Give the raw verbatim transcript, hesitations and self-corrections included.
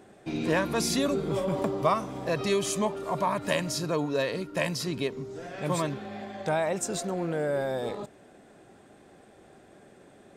Ja, hvad siger du? Hvad? Ja, det er jo smukt at bare danse derudad, ikke? Danse igennem. Jamen, man... Der er altid sådan nogle... Øh...